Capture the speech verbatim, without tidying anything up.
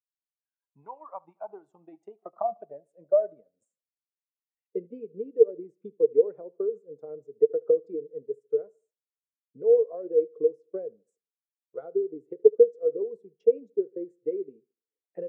nor of the others whom they take for confidants and guardians. Indeed, neither are these people your helpers in times of difficulty and, and distress, nor are they close friends. Rather, these hypocrites are those who change their face daily and